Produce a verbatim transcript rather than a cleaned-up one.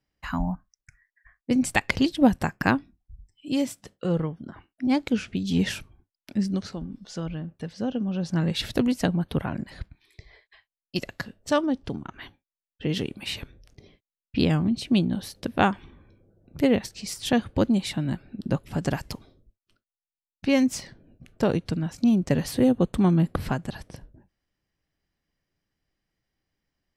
Więc tak, liczba taka jest równa. Jak już widzisz, znów są wzory. Te wzory możesz znaleźć w tablicach maturalnych. I tak, co my tu mamy? Przyjrzyjmy się. pięć minus dwa pierwiastki z trzech podniesione do kwadratu. Więc to i to nas nie interesuje, bo tu mamy kwadrat.